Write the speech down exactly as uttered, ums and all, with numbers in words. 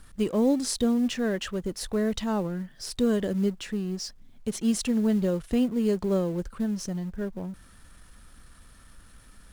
The old stone church with its square tower stood amid trees, its eastern window faintly aglow with crimson and purple.